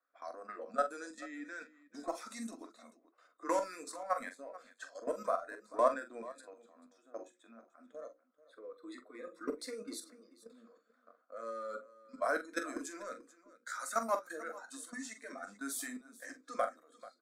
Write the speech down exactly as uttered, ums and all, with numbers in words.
발언을 넘나드는지는 누가 확인도 못하고 그런 상황에서 저런 말에 무한해동해서 저는 투자하고 싶지는 않더라고요. 저 도지코인은 블록체인 기술이 있는 겁니다. 어, 말 그대로 요즘은 가상화폐를 아주 손쉽게 만들 수 있는 앱도 만들어졌어요.